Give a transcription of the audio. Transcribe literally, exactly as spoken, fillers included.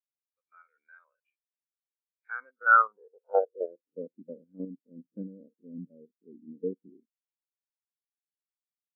of modern knowledge. Common Ground is a podcast brought to you by the Helen Center at Randolph State University.